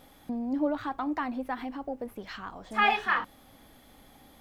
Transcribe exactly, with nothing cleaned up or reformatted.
คุณลูกค้าต้องการที่จะให้ผ้าปูเป็นสีขาวใช่ไหมใช่ค่ะ